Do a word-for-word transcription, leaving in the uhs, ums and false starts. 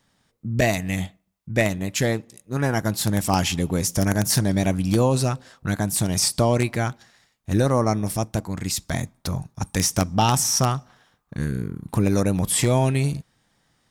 Bene, bene, cioè non è una canzone facile questa, è una canzone meravigliosa, una canzone storica e loro l'hanno fatta con rispetto, a testa bassa, eh, con le loro emozioni.